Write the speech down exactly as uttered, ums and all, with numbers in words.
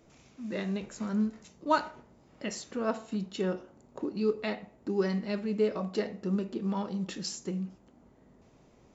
then next one, what extra feature could you add to an everyday object to make it more interesting?